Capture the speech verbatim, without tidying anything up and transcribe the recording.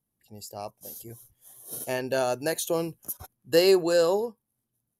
Can you stop? Thank you. And uh, next one, they will